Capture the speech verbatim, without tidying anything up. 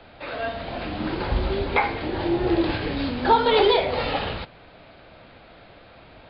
Kommer det nu?